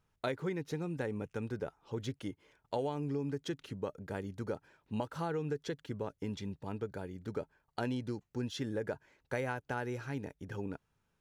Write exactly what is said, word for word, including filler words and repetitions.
ꯑꯩꯈꯣꯏꯅ ꯆꯪꯉꯝꯗꯥꯏ ꯃꯇꯝꯗꯨꯗ ꯍꯧꯖꯤꯛꯀꯤ ꯑꯋꯥꯡꯂꯣꯝꯗ ꯆꯠꯈꯤꯕ ꯒꯥꯔꯤꯗꯨꯒ ꯃꯈꯥꯔꯣꯝꯗ ꯆꯠꯈꯤꯕ ꯏꯟꯖꯤꯟ ꯄꯥꯟꯕ ꯒꯥꯔꯤꯗꯨꯒ ꯑꯅꯤꯗꯨ ꯄꯨꯟꯁꯤꯜꯂꯒ ꯀꯌꯥ ꯇꯥꯔꯦ ꯍꯥꯏꯅ ꯏꯙꯧꯅ